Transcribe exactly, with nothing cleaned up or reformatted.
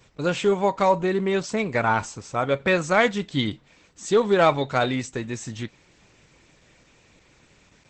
Mas eu achei o vocal dele meio sem graça, sabe? Apesar de que, se eu virar vocalista e decidir